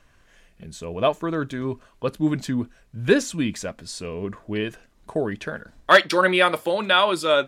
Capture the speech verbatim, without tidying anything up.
And so without further ado, let's move into this week's episode with Corey Turner. All right, joining me on the phone now is uh,